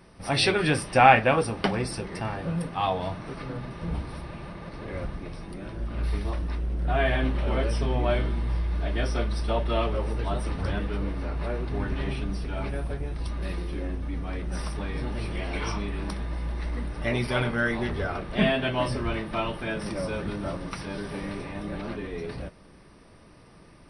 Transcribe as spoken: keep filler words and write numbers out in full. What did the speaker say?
I should have just died. That was a waste of time. Ah well. Hi, I'm Quet, so I, I guess I've just helped out with lots of random coordination stuff to be my slave if needed. And he's done a very good job. And I'm also running Final Fantasy seven on Saturday and Monday.